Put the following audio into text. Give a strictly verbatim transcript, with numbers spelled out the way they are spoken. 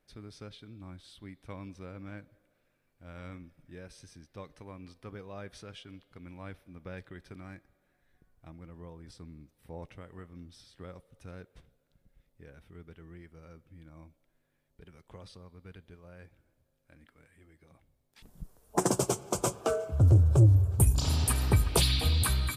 to the session. Nice sweet tones there, mate. Um, yes, this is Doctor Lon's Dub It Live session, coming live from the bakery tonight. I'm going to roll you some four-track rhythms straight off the tape. Yeah, for a bit of reverb, you know, bit of a crossover, a bit of delay. Anyway, here we go.